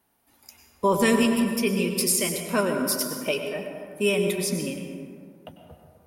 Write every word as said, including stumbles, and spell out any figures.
Although he continued to send poems to the paper, the end was near.